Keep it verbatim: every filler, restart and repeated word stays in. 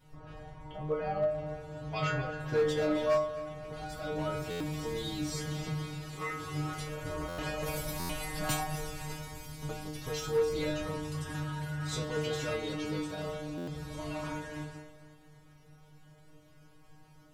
Push towards the edge. Circle just right the edge of the fell.